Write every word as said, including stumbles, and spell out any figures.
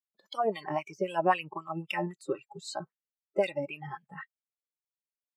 Toinen äiti sillä välin, kun olin käynyt suihkussa, tervehdin häntä.